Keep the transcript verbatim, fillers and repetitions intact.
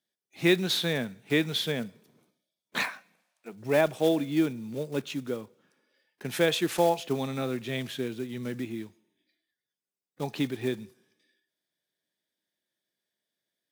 Hidden sin, hidden sin. It'll grab hold of you and won't let you go. Confess your faults to one another, James says, that you may be healed. Don't keep it hidden.